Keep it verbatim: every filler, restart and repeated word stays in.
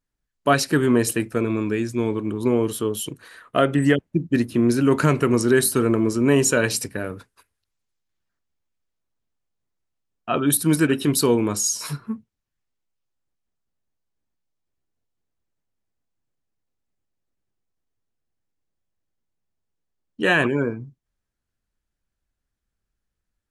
Başka bir meslek tanımındayız. Ne olur ne olursa olsun. Abi biz yaptık birikimimizi, lokantamızı, restoranımızı neyse açtık abi. Abi üstümüzde de kimse olmaz. Yani öyle.